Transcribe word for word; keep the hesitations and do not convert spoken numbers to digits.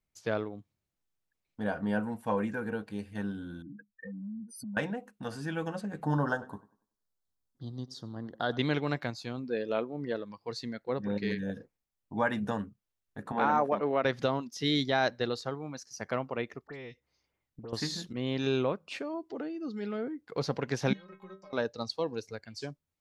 este álbum? Mira, mi álbum favorito creo que es el, el Subainek, no sé si lo conoces, es como uno blanco. Minutes to Mind- Ah, dime alguna canción del álbum y a lo mejor sí me acuerdo porque... Eh, What It Done, es como de lo Ah, más What, famoso. What I've Done. Sí, ya, de los álbumes que sacaron por ahí, creo que Sí, sí. dos mil ocho, por ahí, dos mil nueve. O sea, porque salió, recuerdo, para la de Transformers, la canción.